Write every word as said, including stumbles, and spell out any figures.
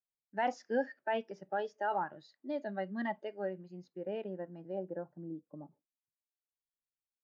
Värske õhk, päikesepaiste, avarus - need on vaid mõned tegurid, mis inspireerivad meid veelgi rohkem liikuma.